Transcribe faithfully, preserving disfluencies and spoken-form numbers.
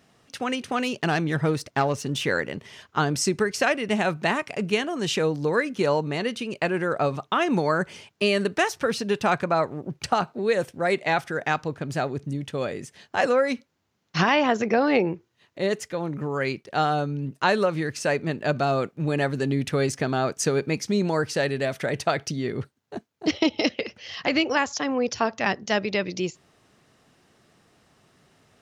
twenty twenty, and I'm your host, Allison Sheridan. I'm super excited to have back again on the show Lori Gill, managing editor of iMore, and the best person to talk about talk with right after Apple comes out with new toys. Hi, Lori. Hi, how's it going? It's going great. Um, I love your excitement about whenever the new toys come out, so it makes me more excited after I talk to you. I think last time we talked at W W D C